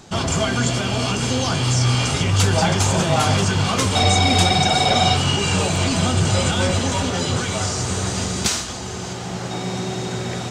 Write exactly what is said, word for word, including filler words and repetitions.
Drivers battle under the lights. Get your tickets today. Visit auto place speedway dot com or call eight hundred nine four four race.